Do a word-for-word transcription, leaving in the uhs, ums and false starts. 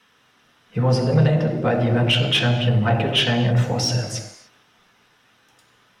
He was eliminated by the eventual champion Michael Chang in four sets.